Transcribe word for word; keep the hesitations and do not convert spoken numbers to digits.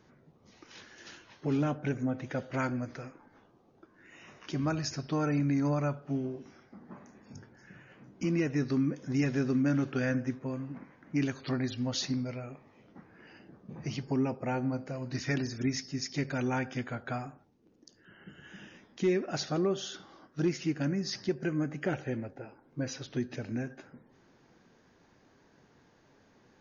πολλά πνευματικά πράγματα και μάλιστα τώρα είναι η ώρα που είναι διαδεδομένο το έντυπο, ηλεκτρονισμό σήμερα, έχει πολλά πράγματα, ό,τι θέλεις βρίσκεις και καλά και κακά και ασφαλώς βρίσκει κανείς και πνευματικά θέματα μέσα στο ίντερνετ.